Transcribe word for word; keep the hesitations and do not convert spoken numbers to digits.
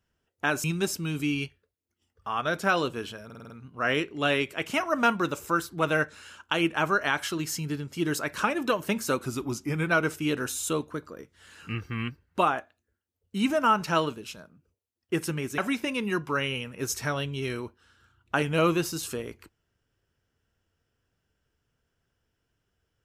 as seeing this movie on a television, right? Like, I can't remember the first, whether I had ever actually seen it in theaters. I kind of don't think so, because it was in and out of theaters so quickly. Mm-hmm. But even on television, it's amazing. Everything in your brain is telling you, I know this is fake.